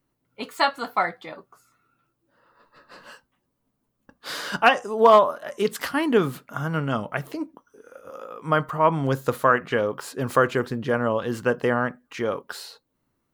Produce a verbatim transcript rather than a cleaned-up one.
Except the fart jokes. I well, it's kind of, I don't know. I think uh, my problem with the fart jokes and fart jokes in general is that they aren't jokes.